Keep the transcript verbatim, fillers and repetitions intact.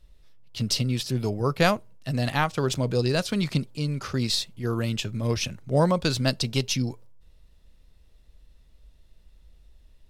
It continues through the workout, and then afterwards mobility. That's when you can increase your range of motion. Warm-up is meant to get you